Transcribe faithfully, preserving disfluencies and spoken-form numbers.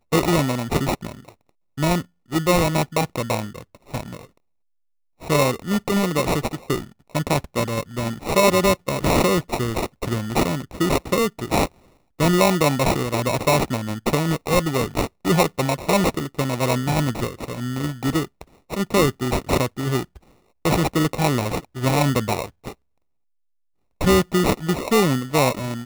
är en av de sistnämnda. Men vi börjar med att backa bandet framåt. För nittonhundrasextiosju kontaktade den före detta Circus-grundisen Chris Curtis den London-baserade affärsmannen Tony Edwards i hopp om att han skulle kunna vara manager för en ny grupp som Curtis satte ihop och som skulle kallas Roundabout. Curtis vision var en